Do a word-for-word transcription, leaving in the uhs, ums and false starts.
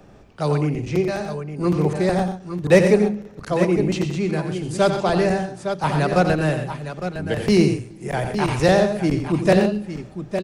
قوانين تجينا ننظروا فيها، لكن القوانين مش تجينا مش نصادقوا عليها. احنا برلمان فيه يعني احزاب، فيه كتل